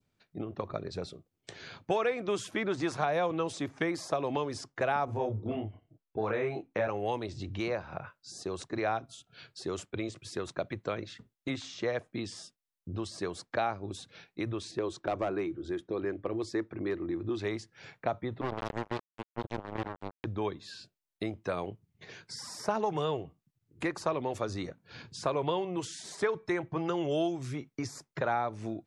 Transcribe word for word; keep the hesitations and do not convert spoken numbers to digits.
e não tocar nesse assunto. Porém, dos filhos de Israel não se fez Salomão escravo algum. Porém, eram homens de guerra, seus criados, seus príncipes, seus capitães e chefes dos seus carros e dos seus cavaleiros. Eu estou lendo para você, primeiro livro dos Reis, capítulo dois. Então, Salomão, o que que Salomão fazia? Salomão, no seu tempo, não houve escravo